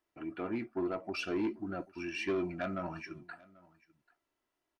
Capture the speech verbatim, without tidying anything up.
territori podrà posseir una posició dominant en la Junta.